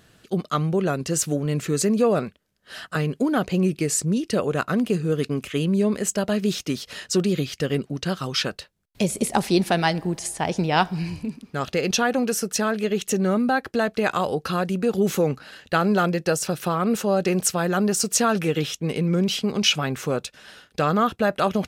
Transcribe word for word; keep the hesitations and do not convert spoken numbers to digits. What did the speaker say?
um ambulantes Wohnen für Senioren. Ein unabhängiges Mieter- oder Angehörigengremium ist dabei wichtig, so die Richterin Uta Rauschert. Es ist auf jeden Fall mal ein gutes Zeichen, ja. Nach der Entscheidung des Sozialgerichts in Nürnberg bleibt der A O K die Berufung. Dann landet das Verfahren vor den zwei Landessozialgerichten in München und Schweinfurt. Danach bleibt auch noch